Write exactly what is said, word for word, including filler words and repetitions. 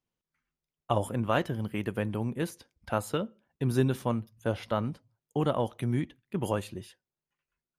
Auch in weiteren Redewendungen ist „Tasse“ im Sinne von „Verstand“ oder auch „Gemüt“ gebräuchlich.